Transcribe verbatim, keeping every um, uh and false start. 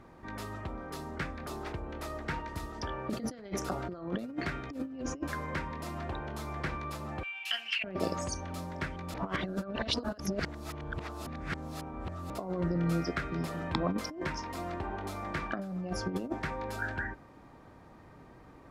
You can see that it's uploading the music. And here it is. I will actually have all of the music we wanted. And yes, we do.